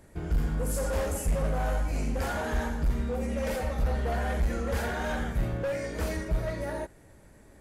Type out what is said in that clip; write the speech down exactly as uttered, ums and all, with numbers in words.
Kung sabay siya lagi na, kung hindi kayo makalayo na, baby, pa kaya